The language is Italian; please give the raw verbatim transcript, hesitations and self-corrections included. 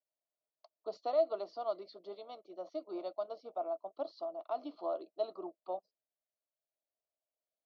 Queste regole sono dei suggerimenti da seguire quando si parla con persone al di fuori del gruppo.